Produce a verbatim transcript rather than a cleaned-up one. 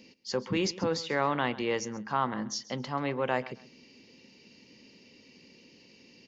So please post your own ideas in the comments and tell me what I could